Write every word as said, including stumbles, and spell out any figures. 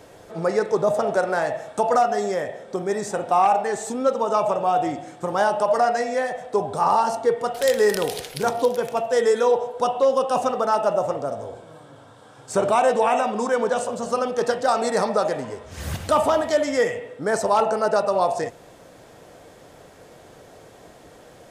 मैयत को दफन करना है, कपड़ा नहीं है, तो मेरी सरकार ने सुन्नत वज़ा फरमा दी। फरमाया कपड़ा नहीं है तो घास के पत्ते ले लो, दरख्तों के पत्ते ले लो, पत्तों का कफन बनाकर दफन कर दो। सरकार दो आलम नूर मुजस्सम सल्लल्लाहु अलैहि वसल्लम के चचा अमीर हमजा के लिए कफन के लिए मैं सवाल करना चाहता हूँ आपसे,